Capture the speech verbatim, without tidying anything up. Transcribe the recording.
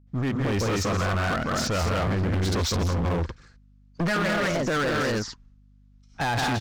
replace us on that, right, so maybe there's still some hope. There is, there is. Ash,